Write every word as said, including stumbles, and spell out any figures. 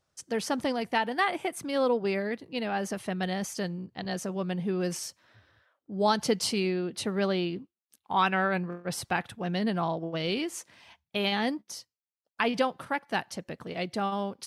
there's something like that. And that hits me a little weird, you know, as a feminist and, and as a woman who has wanted to, to really honor and respect women in all ways. And I don't correct that typically. I don't